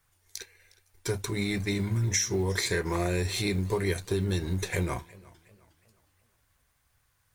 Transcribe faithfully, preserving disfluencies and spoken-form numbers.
Dydw i ddim yn siŵr lle mae hi'n bwriadu mynd heno.